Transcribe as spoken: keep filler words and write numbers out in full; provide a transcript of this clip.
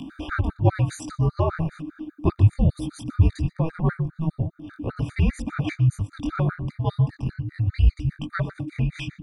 and wives to alive, but the forces created by the World War, but the face actions of the current world in immediate ramification.